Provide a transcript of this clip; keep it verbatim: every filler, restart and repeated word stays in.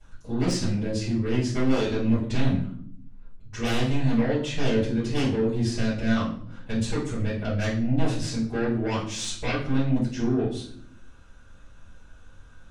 listened as he raised the lid and looked in. Dragging an old chair to the table, he sat down and took from it a magnificent gold watch sparkling with jewels.